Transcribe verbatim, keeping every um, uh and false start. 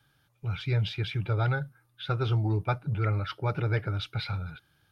La ciència ciutadana s'ha desenvolupat durant les quatre dècades passades.